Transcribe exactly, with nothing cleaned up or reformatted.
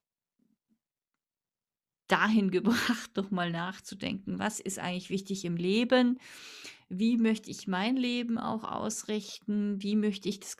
dahin gebracht, doch mal nachzudenken, was ist eigentlich wichtig im Leben? Wie möchte ich mein Leben auch ausrichten? Wie möchte ich das